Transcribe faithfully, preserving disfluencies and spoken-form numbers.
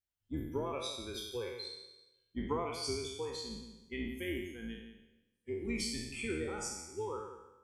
You brought us to this place. You brought us to this place in, in faith and in, at least in curiosity, Lord.